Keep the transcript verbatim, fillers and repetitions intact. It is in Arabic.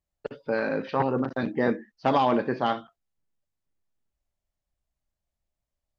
في شهر مثلا كام، سبعة ولا تسعة؟